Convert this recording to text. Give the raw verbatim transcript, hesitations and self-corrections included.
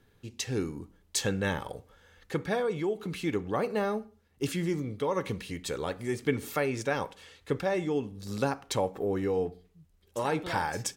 two to now. Compare your computer right now, if you've even got a computer, like it's been phased out. Compare your laptop or your tablet. iPad